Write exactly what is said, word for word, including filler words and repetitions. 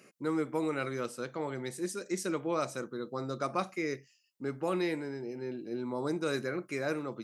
no me pongo nervioso. Es como que me, eso, eso lo puedo hacer, pero cuando capaz que me pone en, en, el, en el momento de tener que dar una opinión